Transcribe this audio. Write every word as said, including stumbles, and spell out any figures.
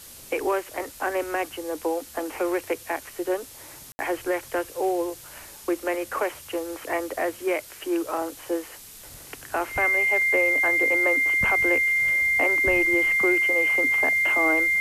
It was an unimaginable and horrific accident that has left us all with many questions and as yet few answers. Our family have been under immense public and media scrutiny since that time,